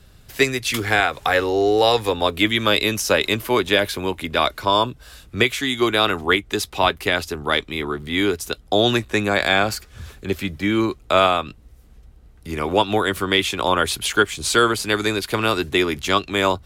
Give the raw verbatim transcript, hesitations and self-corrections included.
thing that you have. I love them. I'll give you my insight. Info at jackson wilkie dot com. Make sure you go down and rate this podcast and write me a review. That's the only thing I ask. And if you do, um, you know, want more information on our subscription service and everything that's coming out, the daily junk mail,